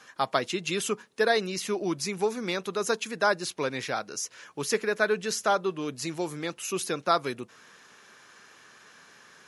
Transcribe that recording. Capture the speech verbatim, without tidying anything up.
A partir disso, terá início o desenvolvimento das atividades planejadas. O secretário de Estado do Desenvolvimento Sustentável e do